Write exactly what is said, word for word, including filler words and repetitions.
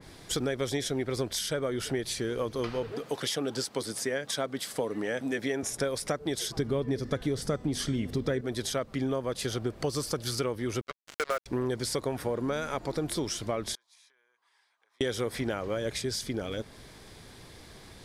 Przed najważniejszą imprezą trzeba już mieć od, od, od określone dyspozycje, trzeba być w formie, więc te ostatnie trzy tygodnie to taki ostatni szlif. Tutaj będzie trzeba pilnować się, żeby pozostać w zdrowiu, żeby utrzymać wysoką formę, a potem cóż, walczyć w wierze o finale, jak się jest w finale.